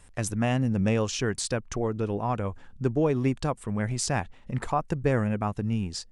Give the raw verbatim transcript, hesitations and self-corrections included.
As the man in the mail shirt stepped toward little Otto, the boy leaped up from where he sat and caught the Baron about the knees.